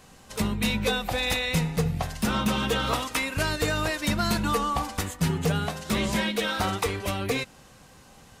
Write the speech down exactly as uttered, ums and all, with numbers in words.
Con mi café, con mi radio en mi mano, escuchando sí, señor. A mi guaguito.